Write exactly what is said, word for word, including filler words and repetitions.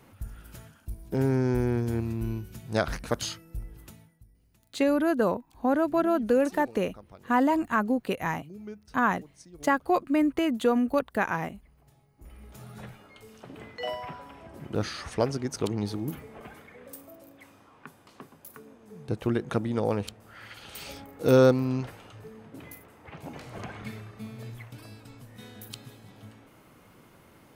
Ähm, ja, Quatsch. ᱪᱟᱹᱣᱨᱟᱹ ᱫᱚ ᱦᱚᱨᱚᱵᱚᱨᱚ ᱫᱟᱹᱲ ᱠᱟᱛᱮ ᱦᱟᱞᱟᱝ ᱟᱹᱜᱩ ᱠᱮᱜᱼᱟᱭ ᱟᱨ ᱪᱟᱠᱚᱵ ᱢᱮᱱᱛᱮ ᱡᱚᱢ ᱜᱚᱫ ᱠᱟᱜᱼᱟᱭ᱾ Der Pflanze geht's, glaube ich, nicht so gut. Der Toilettenkabine auch nicht. Ähm.